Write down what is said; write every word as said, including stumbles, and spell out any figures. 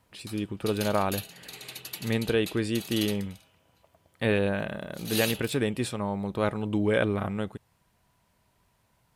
quesiti di cultura generale, mentre i quesiti eh, degli anni precedenti sono molto, erano due all'anno e quindi